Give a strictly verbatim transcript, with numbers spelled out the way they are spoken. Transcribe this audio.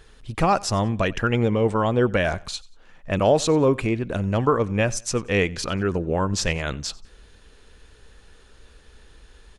He caught some by turning them over on their backs, and also located a number of nests of eggs under the warm sands.